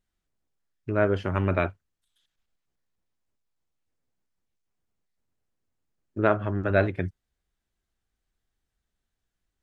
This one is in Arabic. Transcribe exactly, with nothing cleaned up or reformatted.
لا يا باشا، محمد علي. لا، محمد علي كان.